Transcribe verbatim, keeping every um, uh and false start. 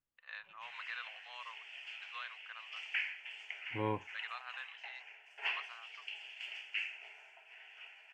اللي هو مجال العمارة والديزاين والكلام ده. اه. يا جدعان هنعمل ايه؟ مثلا هنشوف